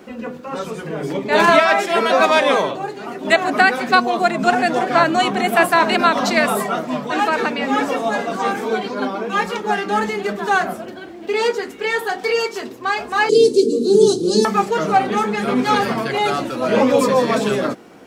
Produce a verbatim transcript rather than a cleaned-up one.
Я о чем и говорю. Deputații fac un coridor pentru ca noi, presa, să avem acces în Parlament. Facem coridor din deputați. Treceți, presa, treceți. Mai, mai... Am făcut coridor pentru dumneavoastră. Treceți.